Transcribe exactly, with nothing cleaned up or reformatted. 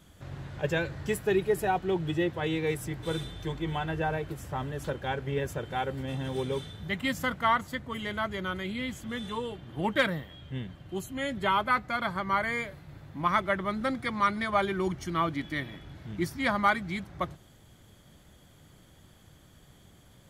अच्छा, किस तरीके से आप लोग विजय पाइएगा इस सीट पर, क्योंकि माना जा रहा है कि सामने सरकार भी है, सरकार में है वो लोग? देखिए, सरकार से कोई लेना देना नहीं है, इसमें जो वोटर हैं उसमें ज्यादातर हमारे महागठबंधन के मानने वाले लोग चुनाव जीते हैं, इसलिए हमारी जीत पक्की।